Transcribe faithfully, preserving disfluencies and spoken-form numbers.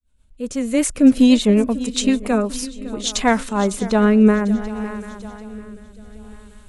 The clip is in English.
It is this confusion of the two gulfs which terrifies the dying man.